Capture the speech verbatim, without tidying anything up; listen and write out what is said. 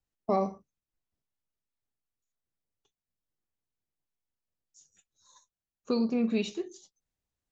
Qual? Foi o último que viste?